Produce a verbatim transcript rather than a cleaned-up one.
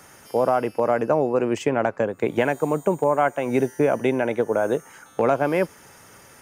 போராடி போராடி தான் ஒவ்வொரு விஷயம் நடக்க இருக்குது. எனக்கு மட்டும் போராட்டம் இருக்குது அப்படின்னு நினைக்கக்கூடாது. உலகமே